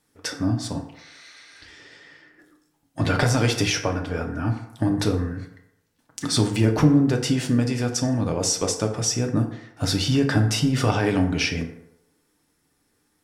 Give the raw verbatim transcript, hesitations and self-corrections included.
Ne? So. Und da kann es richtig spannend werden. Ja? Und ähm, so Wirkungen der tiefen Meditation oder was, was da passiert. Ne? Also hier kann tiefe Heilung geschehen.